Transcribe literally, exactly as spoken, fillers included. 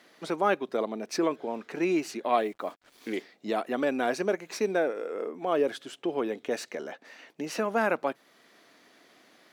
sen vaikutelman, että silloin kun on kriisiaika niin. ja, ja mennään esimerkiksi sinne maanjäristystuhojen keskelle, niin se on väärä paikka